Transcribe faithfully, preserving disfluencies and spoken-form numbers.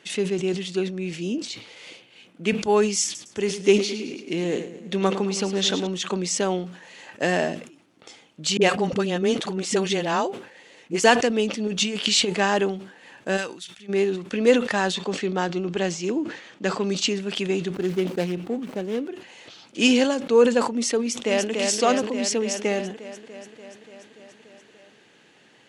de fevereiro de dois mil e vinte, depois presidente eh, de uma comissão que nós chamamos de comissão eh, de acompanhamento, comissão geral, exatamente no dia que chegaram uh, os primeiros, o primeiro caso confirmado no Brasil, da comitiva que veio do presidente da República, lembra? E relatora da comissão externa, que só na comissão externa